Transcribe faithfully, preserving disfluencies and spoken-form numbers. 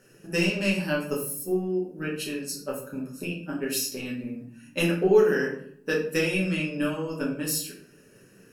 they may have the full riches of complete understanding, in order that they may know the mystery